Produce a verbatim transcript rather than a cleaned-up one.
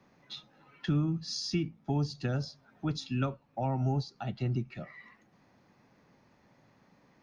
Two seat posters which look almost identical.